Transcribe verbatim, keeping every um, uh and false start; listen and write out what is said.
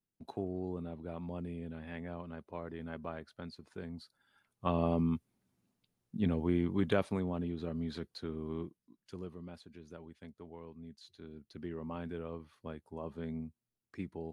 cool and I've got money and I hang out and I party and I buy expensive things. Um, you know, we, we definitely want to use our music to deliver messages that we think the world needs to, to be reminded of, like loving people,